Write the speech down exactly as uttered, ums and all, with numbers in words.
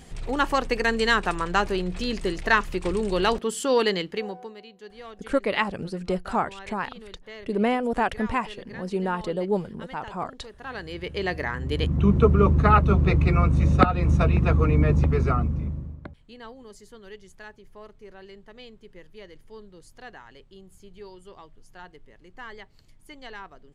Una forte grandinata ha mandato in tilt il traffico lungo l'Autosole nel primo pomeriggio di oggi. The crooked atoms of Descartes triumphed. To the man without compassion was united a woman without heart. Tra la neve e la grandine. Tutto bloccato perché non si sale in salita con i mezzi pesanti. In A uno si sono registrati forti rallentamenti per via del fondo stradale insidioso. Autostrade per l'Italia segnalava ad un